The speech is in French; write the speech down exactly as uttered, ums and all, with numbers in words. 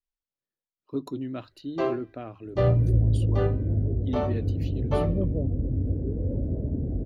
Reconnu martyr le par le pape François, il est béatifié le suivant.